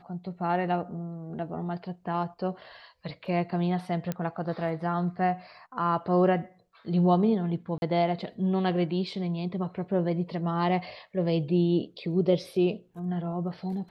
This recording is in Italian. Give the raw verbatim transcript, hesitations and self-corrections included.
A quanto pare la- mh, l'avevano maltrattato perché cammina sempre con la coda tra le zampe, ha paura, gli uomini non li può vedere, cioè non aggredisce né niente, ma proprio lo vedi tremare, lo vedi chiudersi, è una roba, fa una